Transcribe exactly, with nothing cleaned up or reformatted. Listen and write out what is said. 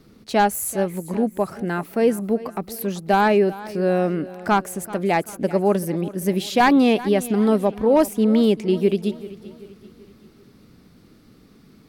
Сейчас в группах на Facebook обсуждают, как составлять договор завещания, и основной вопрос, имеет ли юридический